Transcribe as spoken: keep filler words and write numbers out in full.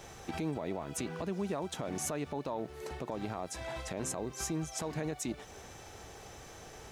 經緯環節，我哋會有詳細報道。不過以下請首先收聽一節